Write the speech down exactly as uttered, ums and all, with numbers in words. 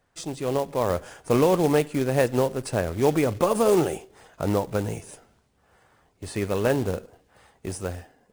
You'll not borrow. The Lord will make you the head, not the tail. You'll be above only and not beneath. You see, the lender is the